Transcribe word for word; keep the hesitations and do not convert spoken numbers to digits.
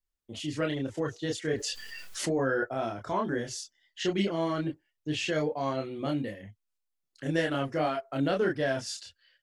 She's running in the fourth district for uh, Congress. She'll be on the show on Monday. And then I've got another guest